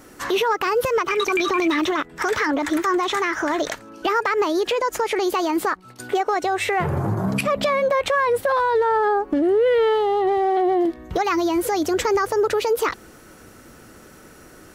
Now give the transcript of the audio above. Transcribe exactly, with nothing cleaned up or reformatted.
于是我赶紧把它们从笔筒里拿出来，横躺着平放在收纳盒里，然后把每一只都测试了一下颜色，结果就是它真的串色了。嗯，有两个颜色已经串到分不出深浅。